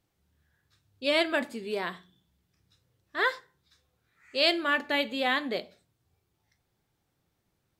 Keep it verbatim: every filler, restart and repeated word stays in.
ಏನು ಮಾಡ್ತಿದ್ದೀಯಾ? ಹಾಂ, ಏನು ಮಾಡ್ತಾ ಇದ್ದೀಯಾ ಅಂದೆ.